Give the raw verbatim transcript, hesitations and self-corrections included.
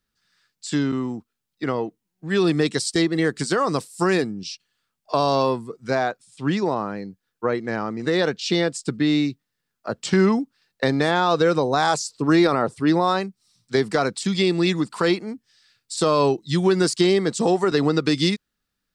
to, you know, really make a statement here, because they're on the fringe of that three line right now. I mean, they had a chance to be a two, and now they're the last three on our three line. They've got a two-game lead with Creighton. So you win this game, it's over. They win the Big East.